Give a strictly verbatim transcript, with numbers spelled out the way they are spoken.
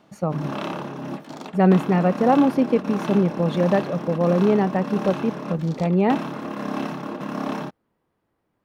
Som. Zamestnávateľa musíte písomne požiadať o povolenie na takýto typ podnikania